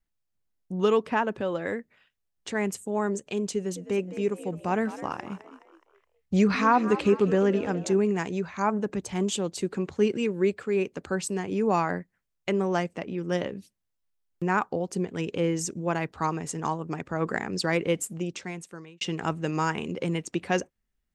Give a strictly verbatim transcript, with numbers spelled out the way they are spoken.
little caterpillar transforms into this big, beautiful butterfly. You have the capability of doing that. You have the potential to completely recreate the person that you are in the life that you live. And that ultimately is what I promise in all of my programs, right? It's the transformation of the mind. And it's because